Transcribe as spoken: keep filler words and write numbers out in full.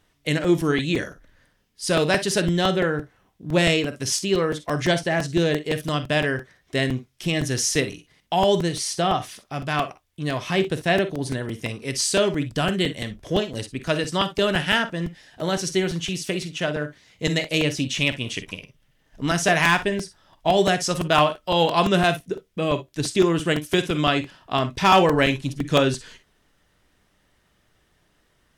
in over a year. So that's just another way that the Steelers are just as good, if not better, than Kansas City. All this stuff about, you know, hypotheticals and everything, it's so redundant and pointless because it's not going to happen unless the Steelers and Chiefs face each other in the A F C Championship game. Unless that happens, all that stuff about, oh, I'm going to have the, uh, the Steelers ranked fifth in my um, power rankings because